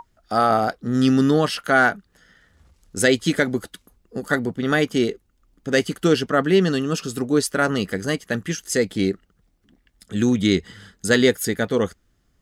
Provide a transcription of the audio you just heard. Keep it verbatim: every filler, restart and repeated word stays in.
э, немножко зайти, как бы, как бы, понимаете, подойти к той же проблеме, но немножко с другой стороны. Как, знаете, там пишут всякие люди, за лекции которых